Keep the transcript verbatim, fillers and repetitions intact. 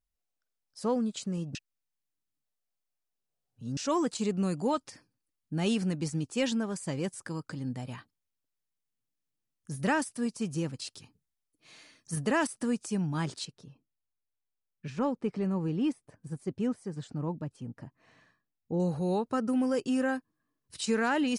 Солнечные дни. И шел очередной год наивно-безмятежного советского календаря. Здравствуйте, девочки! Здравствуйте, мальчики! Желтый кленовый лист зацепился за шнурок ботинка. «Ого!» — подумала Ира. «Вчера листья